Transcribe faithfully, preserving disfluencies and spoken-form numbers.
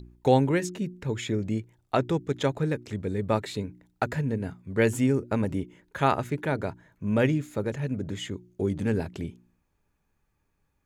ꯀꯪꯒ꯭ꯔꯦꯁꯀꯤ ꯊꯧꯁꯤꯜꯗꯤ ꯑꯇꯣꯞꯄ ꯆꯥꯎꯈꯠꯂꯛꯂꯤꯕ ꯂꯩꯕꯥꯛꯁꯤꯡ, ꯑꯈꯟꯅꯅ ꯕ꯭ꯔꯥꯖꯤꯜ ꯑꯃꯗꯤ ꯈꯥ ꯑꯐ꯭ꯔꯤꯀꯥꯒ ꯃꯔꯤ ꯐꯒꯠꯍꯟꯕꯗꯨꯁꯨ ꯑꯣꯏꯗꯨꯅ ꯂꯥꯛꯂꯤ꯫